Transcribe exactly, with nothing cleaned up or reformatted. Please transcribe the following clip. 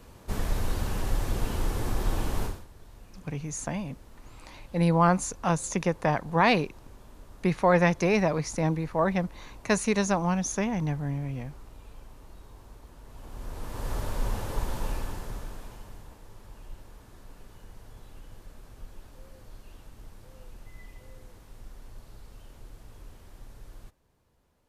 what he's saying. And he wants us to get that right before that day that we stand before him, because he doesn't want to say, I never knew you.